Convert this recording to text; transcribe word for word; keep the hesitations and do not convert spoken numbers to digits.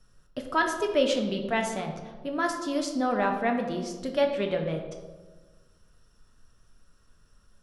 If constipation be present, we must use no rough remedies to get rid of it.